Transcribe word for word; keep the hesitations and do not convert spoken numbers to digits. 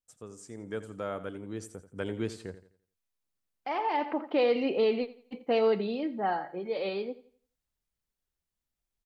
aspas, assim, dentro da, da linguista, da linguística. É, porque ele, ele teoriza, ele, ele